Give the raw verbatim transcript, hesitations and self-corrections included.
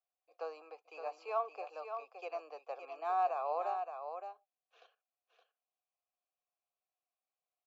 de investigación, que es lo que quieren determinar ahora.